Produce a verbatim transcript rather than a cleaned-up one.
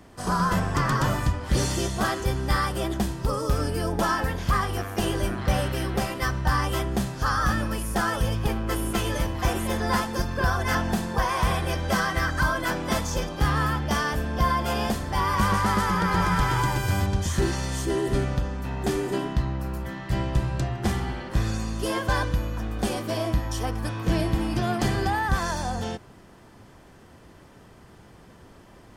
Heart out. You keep on denying who you are and how you're feeling, baby. We're not buying. Hon, we saw you hit the ceiling, face it like a grown up. When you're gonna own up that you got, got, got it back. Shoot, shoot it, do it. Give up, give it. Check the grid, you're in love.